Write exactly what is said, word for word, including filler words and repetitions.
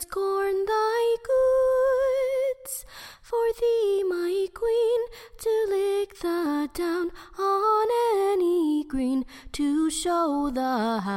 Scorn thy goods, for thee, my queen, to lick the down on any green, to show the